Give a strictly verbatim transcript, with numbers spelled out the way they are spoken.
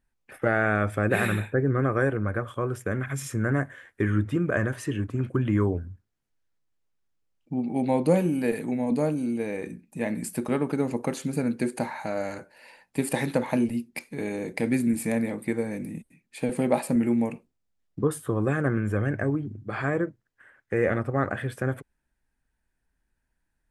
ف... فلا انا محتاج ان انا اغير المجال خالص، لان حاسس ان انا الروتين بقى نفس الروتين كل يوم. و- وموضوع ال... وموضوع ال... يعني استقرار وكده، ما فكرتش مثلا تفتح آه، تفتح انت محل ليك آه، كبزنس يعني او كده يعني؟ شايفه يبقى احسن مليون مرة. بص والله انا من زمان قوي بحارب. إيه، انا طبعا اخر سنه